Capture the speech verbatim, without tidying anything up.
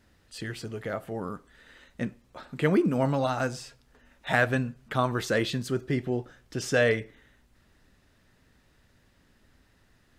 seriously look out for her. And can we normalize having conversations with people to say,